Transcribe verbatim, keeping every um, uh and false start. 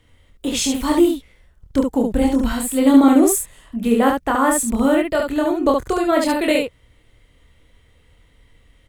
ए शेफाली, तो कोपऱ्यात उभा असलेला माणूस गेला तासभर टक लावून बघतोय माझ्याकडे.